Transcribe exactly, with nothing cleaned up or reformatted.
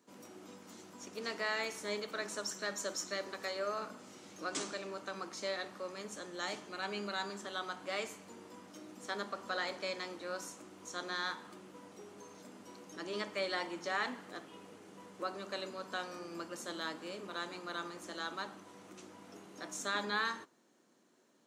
Sige na guys, na hindi pa nag-subscribe, subscribe na kayo. Huwag niyo kalimutang mag-share and comments and like. Maraming maraming salamat guys. Sana pagpalain kayo ng Diyos. Sana mag-ingat kayo lagi dyan. At huwag niyo kalimutang magdasal lagi. Maraming maraming salamat. At sana